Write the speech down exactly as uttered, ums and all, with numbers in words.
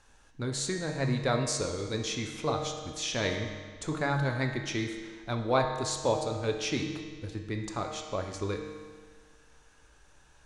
No sooner had he done so than she flushed with shame, took out her handkerchief and wiped the spot on her cheek that had been touched by his lip.